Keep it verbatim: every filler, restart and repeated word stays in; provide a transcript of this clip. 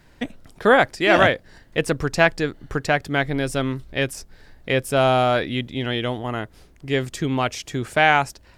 Correct. Yeah, yeah, right. It's a protective protect mechanism. It's it's uh you you know you don't want to give too much too fast.